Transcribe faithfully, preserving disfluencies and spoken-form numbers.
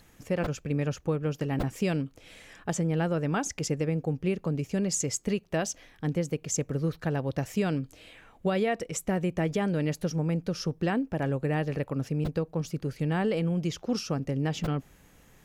a los primeros pueblos de la nación. Ha señalado además que se deben cumplir condiciones estrictas antes de que se produzca la votación. Wyatt está detallando en estos momentos su plan para lograr el reconocimiento constitucional en un discurso ante el National